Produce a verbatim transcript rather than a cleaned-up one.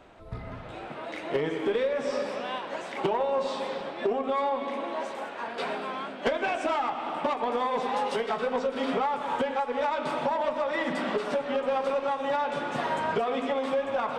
En tres, dos, uno. ¡Empieza! ¡Vámonos! Venga, hacemos el Big Bang. Venga, Adrián. ¡Vamos, David! Se pierde la pelota, Adrián. David que lo intenta.